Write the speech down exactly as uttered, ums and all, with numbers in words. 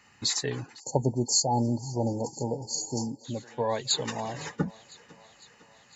Too. Covered with sand, running up the little street in the bright sunlight.